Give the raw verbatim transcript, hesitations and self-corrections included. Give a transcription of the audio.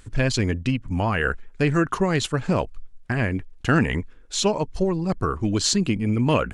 Passing a deep mire, they heard cries for help, and, turning, saw a poor leper who was sinking in the mud.